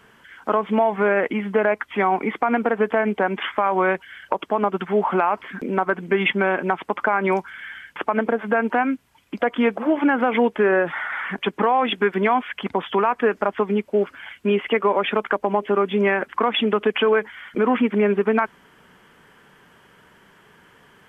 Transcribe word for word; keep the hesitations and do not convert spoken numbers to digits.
Rozmowy i z dyrekcją, i z panem prezydentem trwały od ponad dwóch lat. Nawet byliśmy na spotkaniu z panem prezydentem. I takie główne zarzuty, czy prośby, wnioski, postulaty pracowników Miejskiego Ośrodka Pomocy Rodzinie w Krośnim dotyczyły różnic między wynagrodzeniem